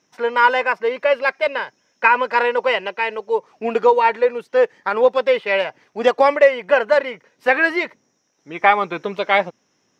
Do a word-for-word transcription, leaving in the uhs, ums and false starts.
असलं नालायक असलं विकायच लागते ना. काम करायला नको यांना काय नको. उंडगं वाढले नुसतं आणि ओपते शेळ्या. उद्या कोंबड्या घरदार सगळं जिक. मी काय म्हणतोय तुमचं काय